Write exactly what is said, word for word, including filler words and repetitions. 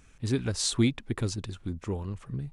Is it less sweet because it is withdrawn from me?